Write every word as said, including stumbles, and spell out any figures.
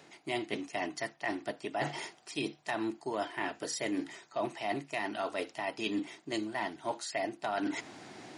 ยังเป็นการจัดตั้งปฏิบัติที่ต่ำกว่า ห้าเปอร์เซ็นต์ ของแผนการออกไว้ใต้ดิน หนึ่งล้านหกแสน ตอน